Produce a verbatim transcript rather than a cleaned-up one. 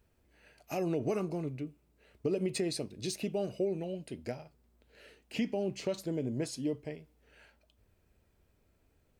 I don't know what I'm going to do. But let me tell you something. Just keep on holding on to God. Keep on trusting him in the midst of your pain.